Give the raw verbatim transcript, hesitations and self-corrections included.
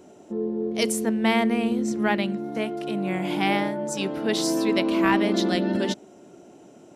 It's the mayonnaise running thick in your hands. You push through the cabbage like push